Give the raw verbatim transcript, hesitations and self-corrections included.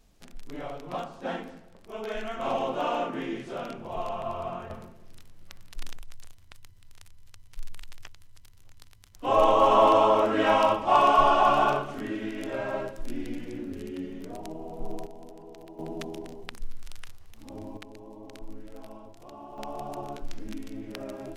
We are the Mustangs, the winner, and all the reason why. Gloria Patri et Filio. Gloria Patri et